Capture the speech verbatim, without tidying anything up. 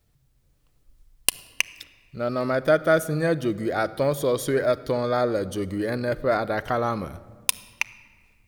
Nɔnɔmetata si nye dzogoe atɔ̃ sɔsɔe etɔ̃ la le dzogoe ene ƒe aɖaka la me.